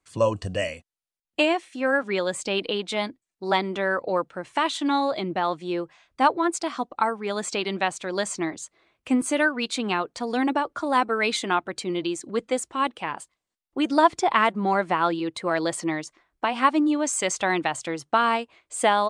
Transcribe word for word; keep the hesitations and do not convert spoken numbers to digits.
flow today. If you're a real estate agent, lender, or professional in Bellevue that wants to help our real estate investor listeners, consider reaching out to learn about collaboration opportunities with this podcast. We'd love to add more value to our listeners by having you assist our investors buy, sell,